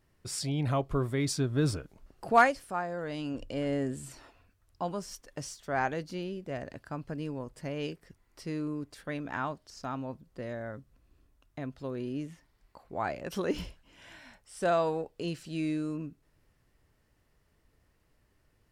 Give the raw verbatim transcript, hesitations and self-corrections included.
scene? How pervasive is it? Quiet firing is almost a strategy that a company will take to trim out some of their employees quietly. So if you